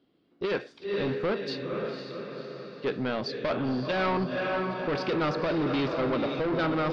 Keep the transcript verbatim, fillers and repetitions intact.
If input, get mouse button down. Of course, get mouse button would be used if I wanted to hold down the mouse